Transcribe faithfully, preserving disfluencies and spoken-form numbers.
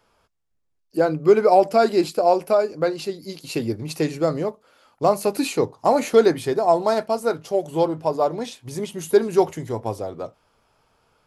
Yani böyle bir altı ay geçti. Altı ay ben işe ilk işe girdim. Hiç tecrübem yok. Lan satış yok. Ama şöyle bir şeydi. Almanya pazarı çok zor bir pazarmış. Bizim hiç müşterimiz yok çünkü o pazarda.